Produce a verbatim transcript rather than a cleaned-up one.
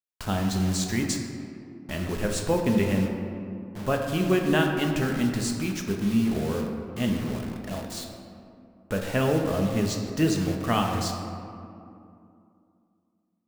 times in the streets, and would have spoken to him, but he would not enter into speech with me or anyone else, but held on his dismal cries.